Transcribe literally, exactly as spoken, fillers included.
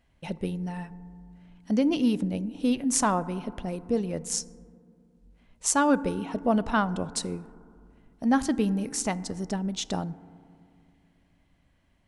had been there, and in the evening he and Sowerby had played billiards. Sowerby had won a pound or two, and that had been the extent of the damage done.